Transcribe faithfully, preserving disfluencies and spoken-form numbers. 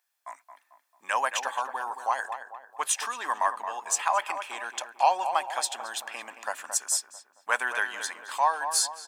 No extra hardware required. What's truly remarkable is how I can cater to all of my customers' payment preferences, whether they're using cards,